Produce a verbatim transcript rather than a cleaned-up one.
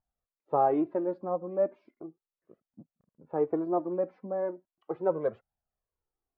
Θα ήθελες να δουλέψουμε... Θα ήθελες να δουλέψουμε... Όχι να δουλέψουμε.